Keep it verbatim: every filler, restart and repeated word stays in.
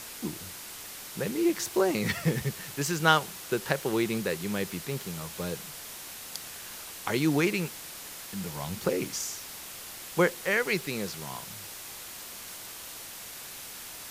Ooh, let me explain. This is not the type of waiting that you might be thinking of, but are you waiting in the wrong place, where everything is wrong?